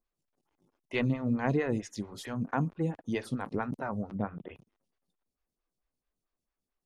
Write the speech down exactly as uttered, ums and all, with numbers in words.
Tiene un área de distribución amplia y es una planta abundante.